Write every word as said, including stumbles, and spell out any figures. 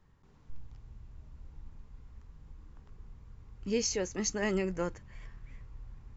еще смешной анекдот